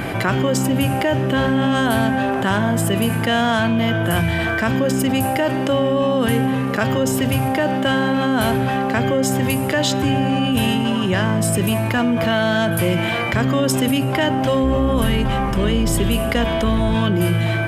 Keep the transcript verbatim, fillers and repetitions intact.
Kako si vika ta, ta se vika Aneta, kako si vika toj, kako si vika ta, kako si vikaš ti, ja se vikam Kate, kako se vika toj, tvoj se vika Toni.